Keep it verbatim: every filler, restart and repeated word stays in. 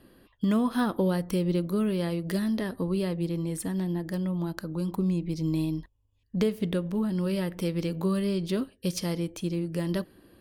Nooha owatebire gooro ya Uganda obu yabaire nezaana na Ghana omu mwaka gw'enkumi ibiri n'ena. David Obuwa niwe yatebire gooro egyo ekyareetiire Uganda